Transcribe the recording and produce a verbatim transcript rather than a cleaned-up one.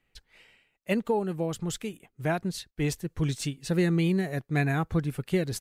Angående vores måske verdens bedste politi, så vil jeg mene, at man er på de forkerte